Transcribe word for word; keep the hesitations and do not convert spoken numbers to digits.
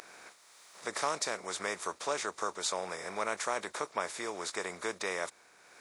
The content was made for pleasure purpose only, and when I tried to cook my feel was getting good day after